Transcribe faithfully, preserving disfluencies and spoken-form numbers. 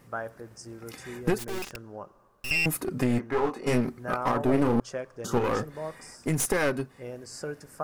biped zero three animation one. The built-in Arduino controller. Instead, and certify